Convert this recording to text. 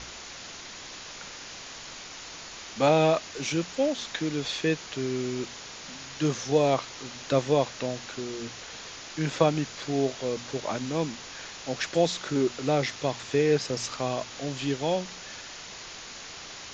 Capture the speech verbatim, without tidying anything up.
Bah, je pense que le fait euh, de voir, d'avoir donc euh, une famille pour, euh, pour un homme, donc je pense que l'âge parfait, ça sera environ